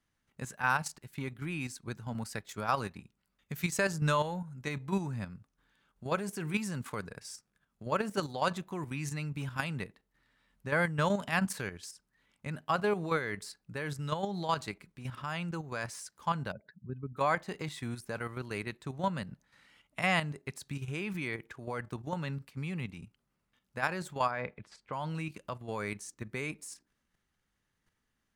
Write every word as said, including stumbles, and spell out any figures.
is asked if he agrees with homosexuality. If he says no, they boo him. What is the reason for this? What is the logical reasoning behind it? There are no answers. In other words, there's no logic behind the West's conduct with regard to issues that are related to women and its behavior toward the woman community. That is why it strongly avoids debates